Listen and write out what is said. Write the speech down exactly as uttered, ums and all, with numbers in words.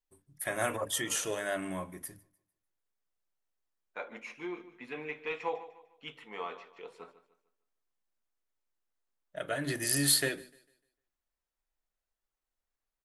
Fenerbahçe üçlü oynar muhabbeti. Ya üçlü bizim ligde çok gitmiyor açıkçası. Ya bence dizilişe